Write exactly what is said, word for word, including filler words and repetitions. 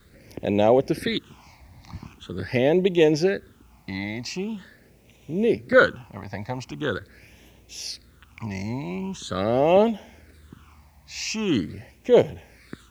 And now with the feet. So the hand begins it, ichi, ni. Good. Everything comes together. Ni, san, shi. Good.